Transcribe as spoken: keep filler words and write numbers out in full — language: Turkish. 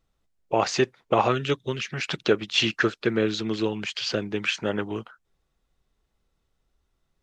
Bahset, daha önce konuşmuştuk ya, bir çiğ köfte mevzumuz olmuştu. Sen demiştin hani bu